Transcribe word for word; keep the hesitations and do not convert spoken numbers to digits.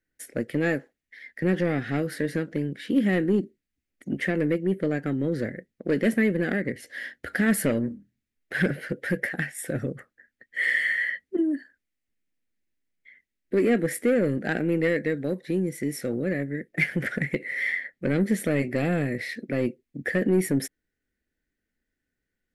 Like, can I, can I draw a house or something? She had me trying to make me feel like I'm Mozart. Wait, that's not even an artist. Picasso. Picasso. But yeah, but still, I mean, they're they're both geniuses, so whatever. But but I'm just like, gosh, like, cut me some